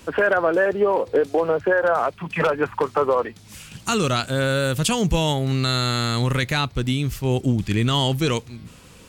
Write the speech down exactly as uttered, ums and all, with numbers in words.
Buonasera Valerio e buonasera a tutti i radioascoltatori. Allora, eh, facciamo un po' un, un recap di info utili, no? Ovvero,